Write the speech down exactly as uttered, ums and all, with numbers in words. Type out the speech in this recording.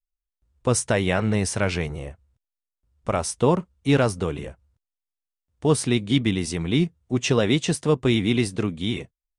Постоянные сражения. Простор и раздолье. После гибели Земли у человечества появились другие,